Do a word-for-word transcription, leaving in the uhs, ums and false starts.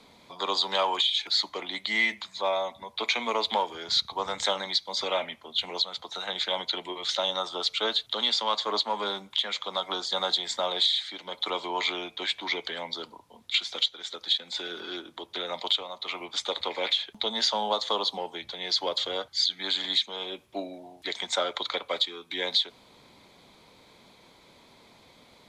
wyrozumiałość Superligi. Dwa, no toczymy rozmowy z potencjalnymi sponsorami, toczymy rozmowy z potencjalnymi firmami, które były w stanie nas wesprzeć. To nie są łatwe rozmowy, ciężko nagle z dnia na dzień znaleźć firmę, która wyłoży dość duże pieniądze, bo trzysta czterysta tysięcy, bo tyle nam potrzeba na to, żeby wystartować. To nie są łatwe rozmowy i to nie jest łatwe. Zmierzyliśmy pół, jak nie całe Podkarpacie, odbijając się